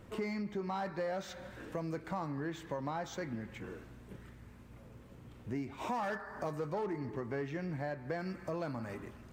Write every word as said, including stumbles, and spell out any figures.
came to my desk from the Congress for my signature. The heart of the voting provision had been eliminated.